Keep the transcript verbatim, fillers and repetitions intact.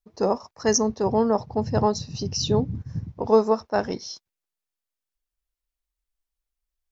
auteurs présenteront leur conférence fiction Revoir Paris.